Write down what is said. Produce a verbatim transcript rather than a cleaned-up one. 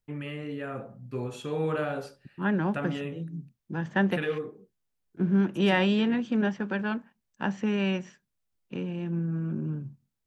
y media, dos horas. Ah, no, pues sí, También bastante. creo, Ujú. Y sí, ahí en el gimnasio, perdón, haces em,